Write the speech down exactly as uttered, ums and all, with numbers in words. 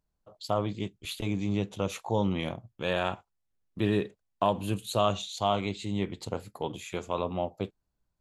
sabit yetmişte gidince trafik olmuyor veya biri absürt sağ, sağa geçince bir trafik oluşuyor falan muhabbet